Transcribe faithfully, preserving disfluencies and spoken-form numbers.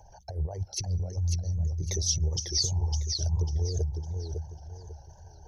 I write to you, young men, because you are strong, and the word of the Lord